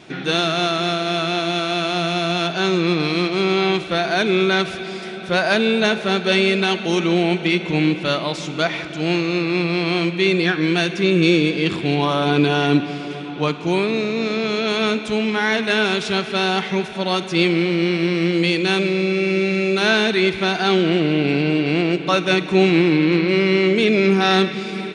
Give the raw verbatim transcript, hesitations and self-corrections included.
داء فألف فألف بين قلوبكم فأصبحتم بنعمته إخوانا وكنتم على شفا حفرة من النار فأنقذكم منها